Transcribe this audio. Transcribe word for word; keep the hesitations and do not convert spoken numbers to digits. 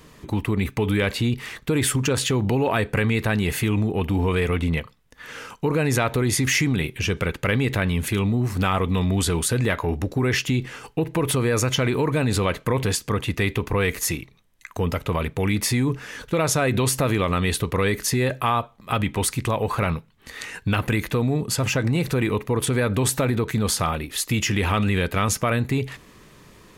kultúrnych podujatí, ktorých súčasťou bolo aj premietanie filmu o Dúhovej rodine. Organizátori si všimli, že pred premietaním filmu v Národnom múzeu sedliakov v Bukurešti odporcovia začali organizovať protest proti tejto projekcii. Kontaktovali políciu, ktorá sa aj dostavila na miesto projekcie a aby poskytla ochranu. Napriek tomu sa však niektorí odporcovia dostali do kinosály, vstýčili hanlivé transparenty